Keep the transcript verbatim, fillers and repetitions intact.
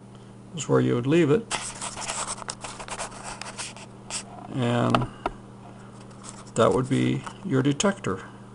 is where you would leave it. And that would be your detector.